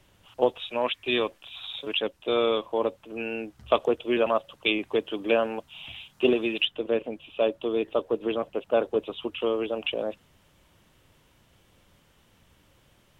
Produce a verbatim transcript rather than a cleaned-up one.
от снощи, от вечерта хората, това, което виждам аз тук и което гледам, телевизията, вестници, сайтове и това, което виждам в Пескара, което се случва, виждам, че